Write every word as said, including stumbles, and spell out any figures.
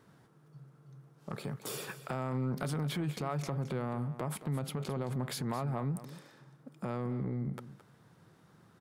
Okay. Ähm, also natürlich klar, ich glaube, der Buff, den wir jetzt mittlerweile auf maximal haben, ähm,